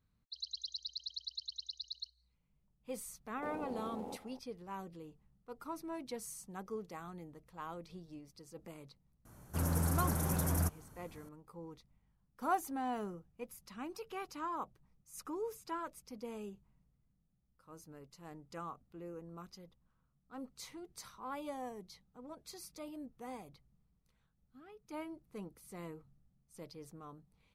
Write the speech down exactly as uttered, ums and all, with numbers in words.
His sparrow alarm tweeted loudly, but Cosmo just snuggled down in the cloud he used as a bed. Mum came into his bedroom and called, "Cosmo, it's time to get up. School starts today." Cosmo turned dark blue and muttered, "I'm too tired. I want to stay in bed." "I don't think so," said his mum.